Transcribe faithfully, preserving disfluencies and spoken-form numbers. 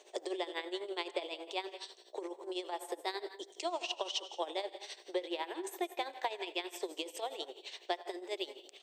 do'lananing maydalangan quruq mevasidan ikki osh qoshiq olib, bir yarim stakan qaynagan suvga soling va tindiring.